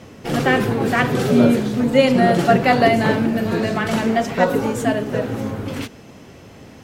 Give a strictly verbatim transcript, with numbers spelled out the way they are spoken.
تعرفوا تعرفوا في بلدان تبارك الله هنا من معناها من النجاحات اللي صارت